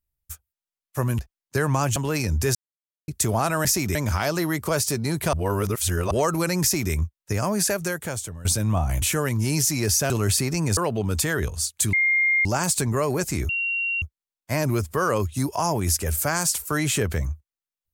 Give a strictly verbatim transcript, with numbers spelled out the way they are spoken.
From their modularly and Disney to honor seating highly requested new or award-winning seating, they always have their customers in mind, ensuring easy assembler seating is durable materials to last and grow with you. And with Burrow, you always get fast, free shipping.